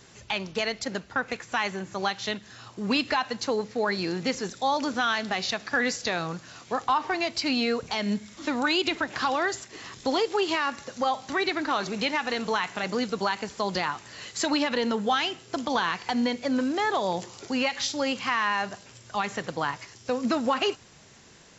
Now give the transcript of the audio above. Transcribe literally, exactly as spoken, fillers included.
and get it to the perfect size and selection, we've got the tool for you. This is all designed by Chef Curtis Stone. We're offering it to you in three different colors. I believe we have, well, three different colors. We did have it in black, but I believe the black is sold out. So we have it in the white, the black, and then in the middle, we actually have, oh, I said the black, the, the white,